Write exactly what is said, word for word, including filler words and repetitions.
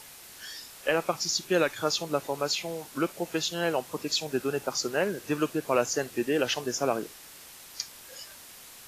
Elle a participé à la création de la formation Le professionnel en protection des données personnelles, développée par la C N P D et la Chambre des salariés.